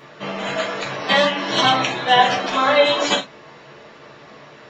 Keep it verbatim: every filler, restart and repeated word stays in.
And how that mighty